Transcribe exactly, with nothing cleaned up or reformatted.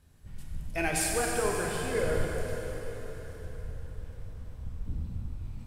And I swept over here